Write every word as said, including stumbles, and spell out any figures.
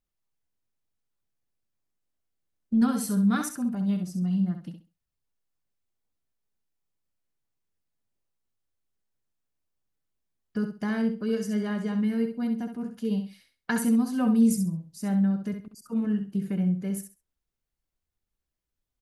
No, son más compañeros, imagínate. Total, pues, o sea, ya, ya me doy cuenta porque hacemos lo mismo, o sea, no tenemos como diferentes.